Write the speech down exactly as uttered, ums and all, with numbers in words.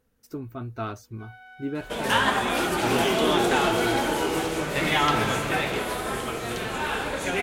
Questo è un fantasma. Divertente. Ah,